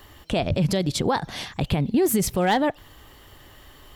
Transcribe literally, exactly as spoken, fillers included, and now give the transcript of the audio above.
che e già dice well, I can use this forever.